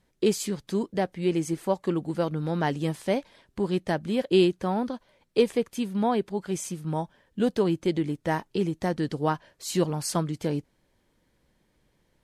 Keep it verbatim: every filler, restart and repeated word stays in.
et surtout d'appuyer les efforts que le gouvernement malien fait pour établir et étendre effectivement et progressivement l'autorité de l'État et l'État de droit sur l'ensemble du territoire.